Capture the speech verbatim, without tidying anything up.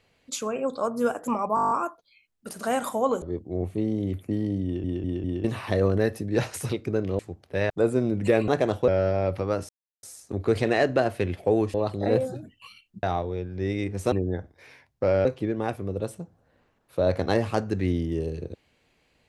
شويه وتقضي وقت مع بعض بتتغير خالص. بيبقوا في في في حيواناتي بيحصل كده ان هو وبتاع لازم نتجنن. انا كان اخويا فبس. ممكن خناقات بقى في الحوش هو احنا ناس ايوه. بتاع واللي يسلم يعني. فكبير معايا في المدرسة، فكان اي حد بي